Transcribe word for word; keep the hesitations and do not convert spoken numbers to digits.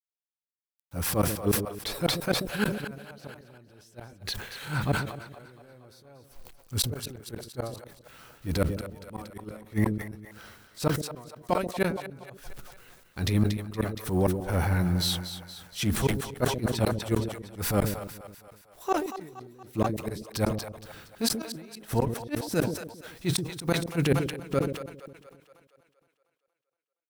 I find I understand. Especially if it's dark. You don't, you don't mind lurking. Sometimes bite you. And he grabbed for one of her hands. She pulled back and turned George the first. Why do you live like this, Dad? There's no need for it, is there? You, you went for it, but...